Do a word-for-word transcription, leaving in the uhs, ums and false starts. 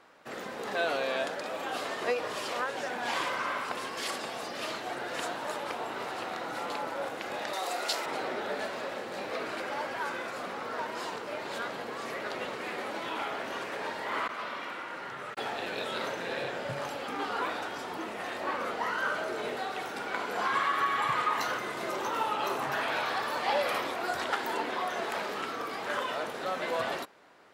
Hell yeah. Wait,